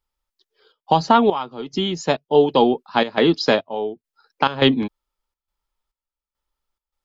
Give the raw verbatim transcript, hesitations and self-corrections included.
學生話佢知石澳道係喺石澳，但係唔